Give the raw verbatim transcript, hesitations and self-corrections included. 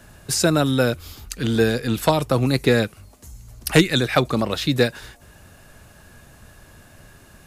السنة الفارطة هناك هيئة للحوكمة الرشيدة